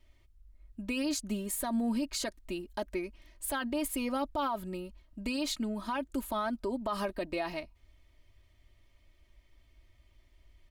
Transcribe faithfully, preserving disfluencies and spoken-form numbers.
ਦੇਸ਼ ਦੀ ਸਮੂਹਿਕ ਸ਼ਕਤੀ ਅਤੇ ਸਾਡੇ ਸੇਵਾ ਭਾਵ ਨੇ ਦੇਸ਼ ਨੂੰ ਹਰ ਤੂਫਾਨ ਤੋਂ ਬਾਹਰ ਕੱਢਿਆ ਹੈ।